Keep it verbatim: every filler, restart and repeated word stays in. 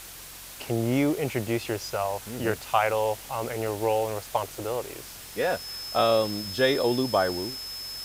Can you introduce yourself, mm-hmm. your title, um, and your role and responsibilities? Yeah, um, Jay Olubaiwu.